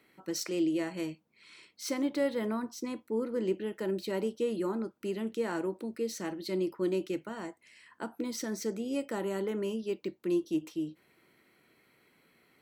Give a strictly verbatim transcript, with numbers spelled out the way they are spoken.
वापस ले लिया है। सेनेटर रेनॉल्ड्स ने पूर्व लिबरल कर्मचारी के यौन उत्पीड़न के आरोपों के सार्वजनिक होने के बाद अपने संसदीय कार्यालय में ये टिप्पणी की थी।